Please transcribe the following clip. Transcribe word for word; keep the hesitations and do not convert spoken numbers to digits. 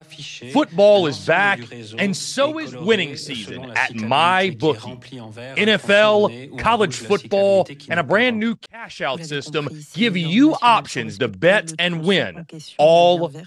Football is back, and so is winning season at MyBookie. N F L, college football, and a brand new cash-out system give you options to bet and win all